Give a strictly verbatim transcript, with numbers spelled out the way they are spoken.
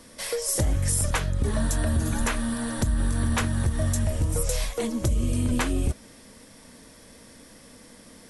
Sex nights and